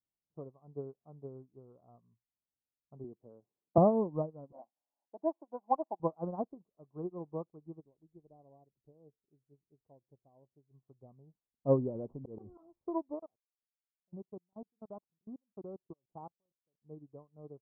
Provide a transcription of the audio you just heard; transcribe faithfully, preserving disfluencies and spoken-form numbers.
sort of under under your um under your parish. Oh, right, right, right. But this this wonderful book. I mean, I think a great little book. We give it we give it out a lot at the parish. Is is called Catholicism for Dummies. Oh yeah, that's a good one. It's a nice little book, and it's a nice introduction even for those who are Catholics that maybe don't know their